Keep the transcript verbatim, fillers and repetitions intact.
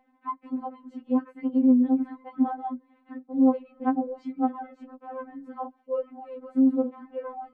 같은 검은치기 학생이 분명 삼백만 원, 학부모 일 인당 오십만 원 지급하라면서 원 모의고사 소리 한 개로